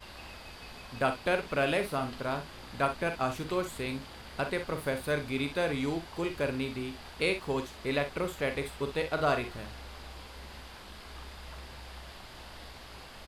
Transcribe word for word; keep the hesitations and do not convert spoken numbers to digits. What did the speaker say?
Doctor ਪ੍ਰਲਯ ਸਾਂਤਰਾ, doctor Ashutosh Singh ਅਤੇ professor Giridhar you Kulkarni ਦੀ ਇਹ ਖੋਜ ਇਲੈਕਟ੍ਰੋਸਟੈਟਿਕਸ ਉੱਤੇ ਅਧਾਰਿਤ ਹੈ।